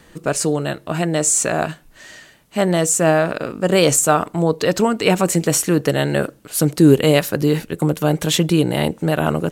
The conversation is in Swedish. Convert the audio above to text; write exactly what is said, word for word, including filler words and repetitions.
personen och hennes, hennes resa mot, jag tror inte, jag har faktiskt inte läst sluten ännu, som tur är, för det, det kommer att vara en tragedi när jag inte mer har något